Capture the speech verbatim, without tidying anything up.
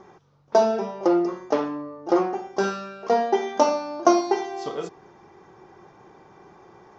So as